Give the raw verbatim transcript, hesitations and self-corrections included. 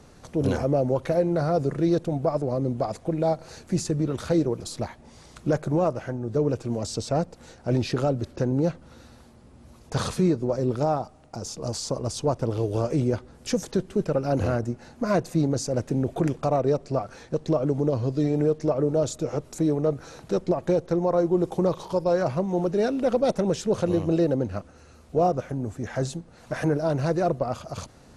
خطوط نعم. الأمام، وكأنها ذرية بعضها من بعض، كلها في سبيل الخير والإصلاح. لكن واضح أنه دولة المؤسسات، الانشغال بالتنمية، تخفيض وإلغاء الأصوات الغوغائية. شفت التويتر الآن هادي، ما عاد في مسألة أنه كل قرار يطلع يطلع له مناهضين ويطلع له ناس تحط فيه وتطلع قيادة المرأة يقول لك هناك قضايا أهم ومدري، الرغبات المشروخة اللي ملينا منها. واضح أنه في حزم. احنا الآن هذه أربع أخ